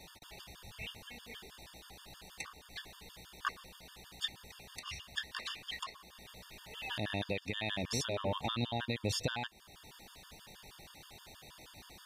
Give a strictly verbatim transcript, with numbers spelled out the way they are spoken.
And again, so unlike the stack.